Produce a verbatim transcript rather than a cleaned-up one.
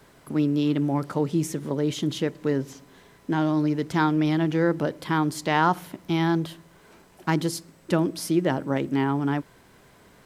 We need a more cohesive relationship with not only the town manager, but town staff, and I just don't see that right now. And I